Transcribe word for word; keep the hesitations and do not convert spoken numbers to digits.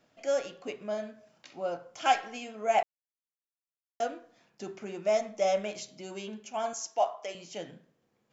equipment were tightly wrapped to prevent damage during transportation.